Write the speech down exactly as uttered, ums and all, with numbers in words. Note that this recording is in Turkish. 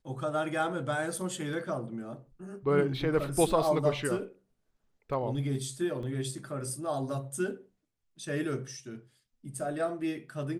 O kadar gelmedi. Ben en son şeyde kaldım ya. Böyle Bu şeyde futbol karısını sahasında koşuyor. aldattı. Tamam. Onu geçti. Onu geçti. Karısını aldattı. Şeyle öpüştü. İtalyan bir kadın